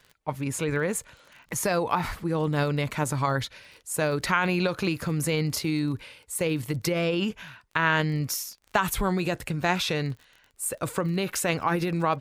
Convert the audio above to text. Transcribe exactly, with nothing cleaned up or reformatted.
Obviously there is. So uh, we all know Nick has a heart. So Tani luckily comes in to save the day, and that's when we get the confession from Nick saying, I didn't rob